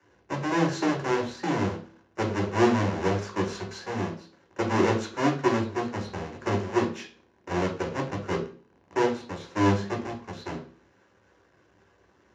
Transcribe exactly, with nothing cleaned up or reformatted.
But we are simply have seen that the brilliant rascal succeeds, that the unscrupulous businessman becomes rich, and that the hypocrite prospers through his hypocrisy.